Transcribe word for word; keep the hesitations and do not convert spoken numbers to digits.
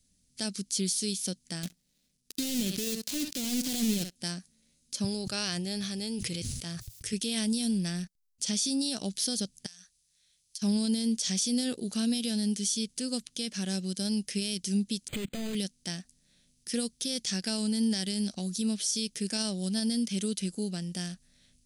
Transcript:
갖다 붙일 수 있었다. 매드 털떠한 사람이었다. 정호가 아는 한은 그랬다. 그게 아니었나. 자신이 없어졌다. 정호는 자신을 오가매려는 듯이 뜨겁게 바라보던 그의 눈빛을 떠올렸다. 그렇게 다가오는 날은 어김없이 그가 원하는 대로 되고 만다.